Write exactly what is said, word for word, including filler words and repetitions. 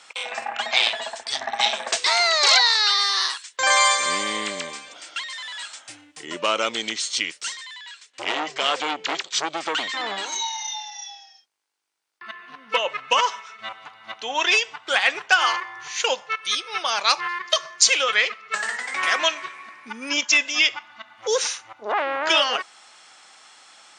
এবার আমি নিশ্চিত এই কাজ ওই বিচ্ছু দুটোরই। বাবা, তোর এই প্ল্যানটা সত্যি মারাত্মক ছিল রে। কেমন নিচে দিয়ে উফ গড